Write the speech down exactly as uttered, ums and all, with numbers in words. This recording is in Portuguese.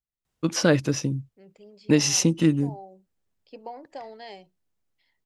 Tudo certo, assim, Entendi. nesse Ai, que sentido. bom. Que bom então, né?